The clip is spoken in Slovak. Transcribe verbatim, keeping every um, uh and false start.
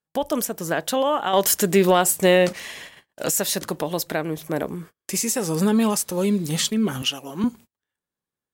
potom sa to začalo a odvtedy vlastne sa všetko pohlo správnym smerom. Ty si sa zoznámila s tvojim dnešným manželom.